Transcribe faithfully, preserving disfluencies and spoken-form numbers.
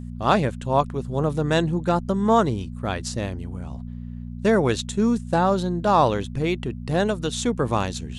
"I have talked with one of the men who got the money," cried Samuel. "There was two thousand dollars paid to ten of the supervisors.